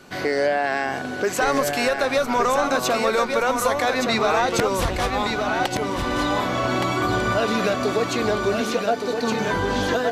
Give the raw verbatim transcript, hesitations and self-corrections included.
Pensábamos que ya te habías moronga, Changoleón, pero andas acá bien vivaracho. Acá bien vivaracho. Arigato, guachinango, arigato,